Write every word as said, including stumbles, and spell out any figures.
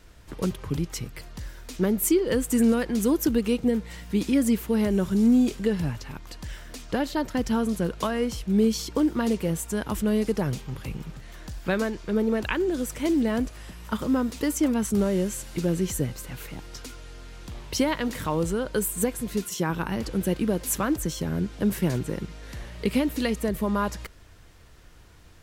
und Politik. Mein Ziel ist, diesen Leuten so zu begegnen, wie ihr sie vorher noch nie gehört habt. Deutschland dreitausend soll euch, mich und meine Gäste auf neue Gedanken bringen. Weil man, wenn man jemand anderes kennenlernt, auch immer ein bisschen was Neues über sich selbst erfährt. Pierre M. Krause ist sechsundvierzig Jahre alt und seit über zwanzig Jahren im Fernsehen. Ihr kennt vielleicht sein Format